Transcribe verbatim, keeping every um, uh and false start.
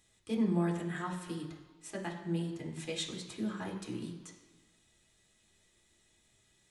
Didn't more than half feed, said that meat and fish was too high to eat.